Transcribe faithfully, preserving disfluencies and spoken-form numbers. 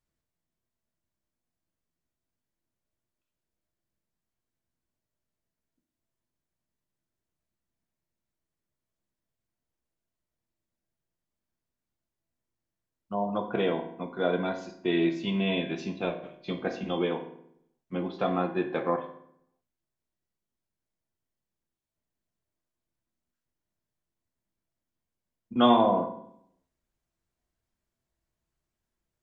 No, no creo, no creo. Además, este cine de ciencia ficción casi no veo. Me gusta más de terror. No,